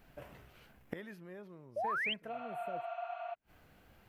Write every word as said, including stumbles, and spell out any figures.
Eles mesmos. Se você entrar no site